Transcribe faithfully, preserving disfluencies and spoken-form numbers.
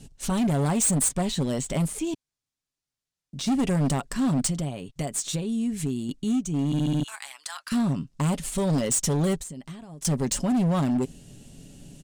Find a licensed specialist and see Juvederm dot com today. That's J U V E D E R M dot com. Add fullness to lips in adults over twenty-one with